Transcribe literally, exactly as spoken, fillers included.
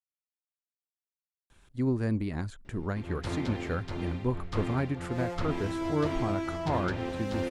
You will then be asked to write your signature in a book provided for that purpose or upon a card to be